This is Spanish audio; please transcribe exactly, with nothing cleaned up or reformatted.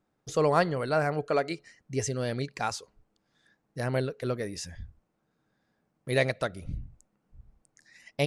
solo año, ¿verdad? Déjame buscarlo aquí. diecinueve mil casos. Déjame ver qué es lo que dice. Miren esto aquí. En